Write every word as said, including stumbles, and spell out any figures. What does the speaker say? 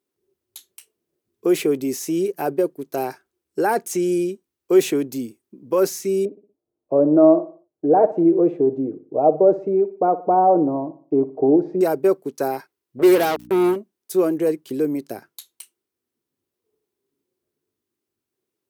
Oṣòdì sí Abẹ́òkúta. Láti Oṣòdì bọ́ sí ọ̀nà láti Oṣòdì wàá bọ́ sí pápá ọ̀nà Èkó sí Abẹ́òkúta, gbéra fún two hundred kilometre.